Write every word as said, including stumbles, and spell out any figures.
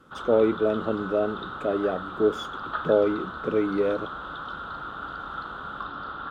Troi Blenhyndan, Gaeafgwsg, doi Dreier.